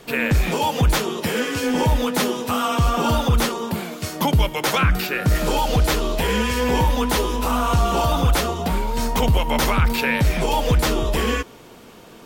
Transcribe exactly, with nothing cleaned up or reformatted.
umutu umutu umutu kuba babake umutu umutu umutu kuba babake umutu